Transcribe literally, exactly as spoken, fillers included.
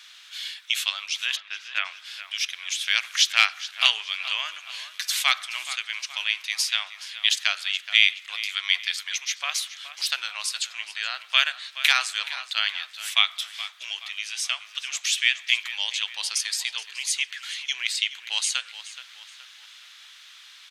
E falamos da estação dos caminhos de ferro, que está ao abandono, que de facto não sabemos qual é a intenção, neste caso a I P, relativamente a esse mesmo espaço, mostrando a nossa disponibilidade para, caso ele não tenha de facto uma utilização, podemos perceber em que moldes ele possa ser cedido ao município e o município possa